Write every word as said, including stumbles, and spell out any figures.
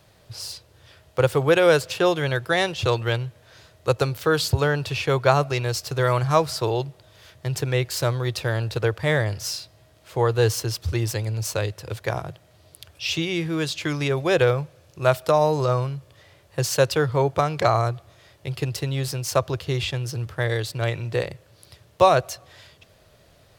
But if a widow has children or grandchildren, let them first learn to show godliness to their own household and to make some return to their parents, for this is pleasing in the sight of God. She who is truly a widow, left all alone, has set her hope on God and continues in supplications and prayers night and day. But